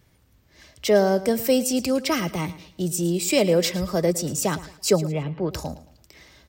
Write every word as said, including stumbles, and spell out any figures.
这跟飞机丢炸弹以及血流成河的景象迥然不同。